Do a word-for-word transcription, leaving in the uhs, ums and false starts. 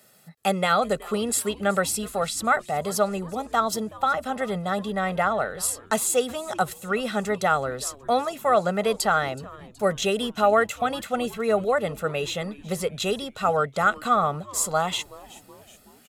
And now the Queen Sleep Number C four Smart Bed is only one thousand five hundred ninety-nine dollars, a saving of three hundred dollars, only for a limited time. For J D Power twenty twenty-three award information, visit j d power dot com slash